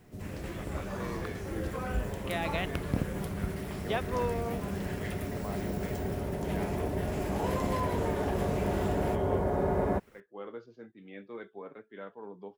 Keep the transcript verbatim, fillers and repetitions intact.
Que hagan. Ya, pues. Recuerda ese sentimiento de poder respirar por los dos